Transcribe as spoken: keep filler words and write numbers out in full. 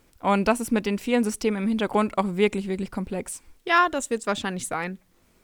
Und das ist mit den vielen Systemen im Hintergrund auch wirklich, wirklich komplex. Ja, das wird es wahrscheinlich sein.